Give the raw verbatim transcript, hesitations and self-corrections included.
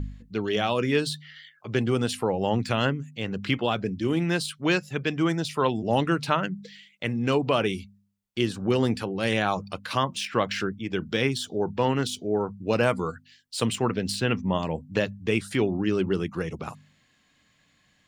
The reality is, I've been doing this for a long time, and the people I've been doing this with have been doing this for a longer time, and nobody is willing to lay out a comp structure, either base or bonus or whatever, some sort of incentive model that they feel really, really great about.